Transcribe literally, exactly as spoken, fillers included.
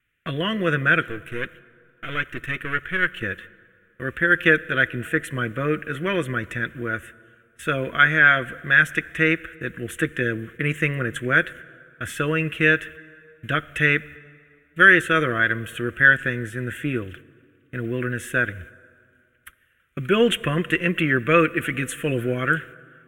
Along with a medical kit, I like to take a repair kit. A repair kit that I can fix my boat as well as my tent with. So I have mastic tape that will stick to anything when it's wet, a sewing kit, duct tape, various other items to repair things in the field in a wilderness setting. A bilge pump to empty your boat if it gets full of water,